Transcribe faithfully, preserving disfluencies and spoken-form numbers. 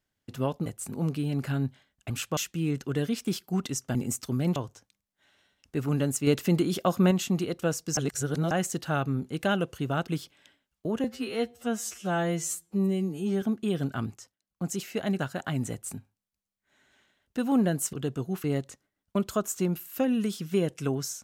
mit Wortnetzen umgehen kann, ein Sport spielt oder richtig gut ist beim Instrument. Bewundernswert finde ich auch Menschen, die etwas Besonderes geleistet haben, egal ob privatlich, oder die etwas leisten in ihrem Ehrenamt und sich für eine Sache einsetzen. Bewundernswert oder berufswert und trotzdem völlig wertlos